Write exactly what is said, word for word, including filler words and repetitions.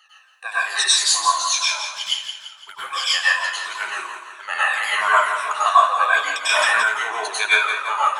That is his last charge. We were rushed down to the canoe. The man came running from the hut, and we all together.